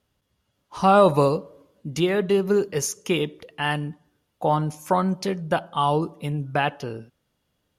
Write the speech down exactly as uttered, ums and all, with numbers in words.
However, Daredevil escaped and confronted the Owl in battle.